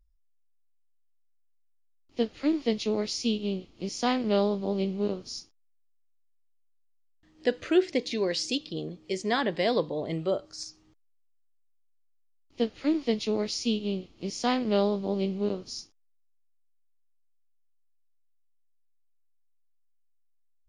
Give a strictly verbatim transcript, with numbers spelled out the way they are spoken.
The proof that you are seeking is not available in books. The proof that you are seeking is not available in books. The proof that you are seeking is not available in books.